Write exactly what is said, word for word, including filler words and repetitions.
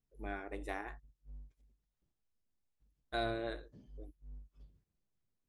mà đánh giá. Ờ,